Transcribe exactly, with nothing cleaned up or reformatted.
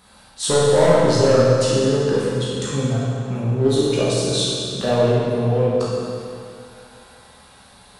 So far as there are material difference between them and the rules of justice, fidelity, and loyalty.